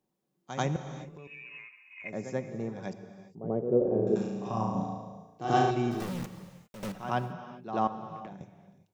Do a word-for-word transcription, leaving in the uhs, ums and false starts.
I know exact name has Michael and uh, Tali and Han Lao Dai.